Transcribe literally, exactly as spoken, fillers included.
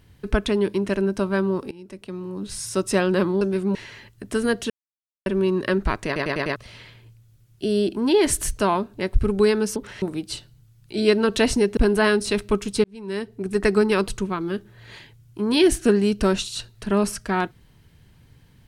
wypaczeniu internetowemu i takiemu socjalnemu. To znaczy termin empatia. I nie jest to, jak próbujemy sobie mówić i jednocześnie wpędzając się w poczucie winy, gdy tego nie odczuwamy. I nie jest to litość, troska,